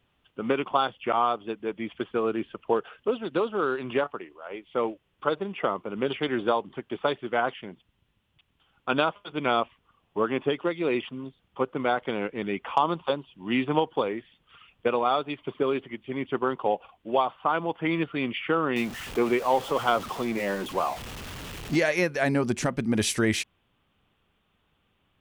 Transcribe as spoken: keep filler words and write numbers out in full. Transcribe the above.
the middle-class jobs that, that these facilities support, those were, those were in jeopardy, right? So President Trump and Administrator Zeldin took decisive actions. Enough is enough. We're going to take regulations, put them back in a, in a common-sense, reasonable place that allows these facilities to continue to burn coal while simultaneously ensuring that they also have clean air as well. Yeah, I know the Trump administration